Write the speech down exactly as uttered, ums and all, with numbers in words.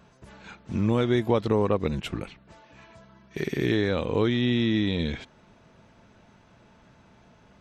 nueve y cuatro hora peninsular. Eh, hoy